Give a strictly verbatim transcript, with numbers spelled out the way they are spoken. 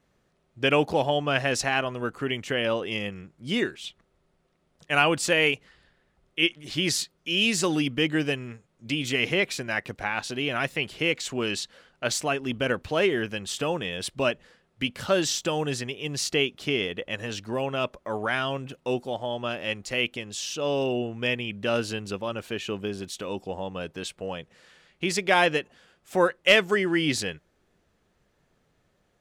that Oklahoma has had on the recruiting trail in years. And I would say it, he's easily bigger than D J Hicks in that capacity, and I think Hicks was a slightly better player than Stone is, but because Stone is an in-state kid and has grown up around Oklahoma and taken so many dozens of unofficial visits to Oklahoma at this point, he's a guy that, for every reason,